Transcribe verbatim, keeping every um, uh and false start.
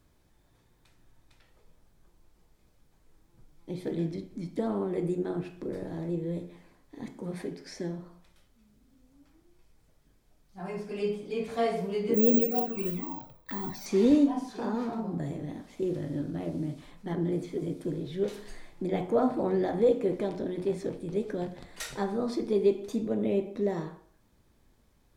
Il fallait du, du temps le dimanche pour arriver à coiffer tout ça. Ah oui, parce que les, les tresses, vous les découpez pas tous les jours? Ah si, ah, si, ah ben, ben si, ben, même, ma mère les faisait tous les jours. Mais la coiffe, on ne l'avait que quand on était sorti d'école. Avant, c'était des petits bonnets plats.